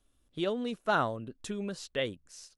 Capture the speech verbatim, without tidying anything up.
He only found two mistakes.